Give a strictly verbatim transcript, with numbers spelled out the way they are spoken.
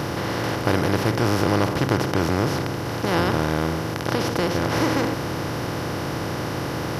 Weil im Endeffekt ist es immer noch People's Business. Ja, äh, richtig. Ja.